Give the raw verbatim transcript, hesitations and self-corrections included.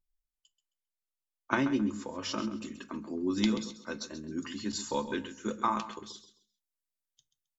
Einigen Forschern gilt Ambrosius als ein mögliches Vorbild für Artus.